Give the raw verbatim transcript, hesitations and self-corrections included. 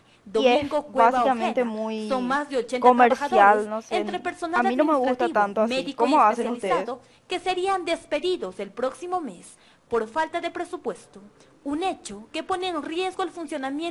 Domingos, y Cueva, básicamente Ojeda, muy son más de ochenta comercial, no sé, entre personal a mí no me gusta tanto así. ¿Cómo hacen ustedes? Que serían despedidos el próximo mes por falta de presupuesto, un hecho que pone en riesgo el funcionamiento